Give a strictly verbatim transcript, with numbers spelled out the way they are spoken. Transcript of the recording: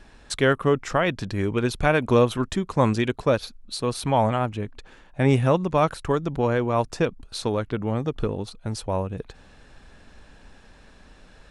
Scarecrow tried to do, but his padded gloves were too clumsy to clutch so small an object, and he held the box toward the boy while Tip selected one of the pills and swallowed it.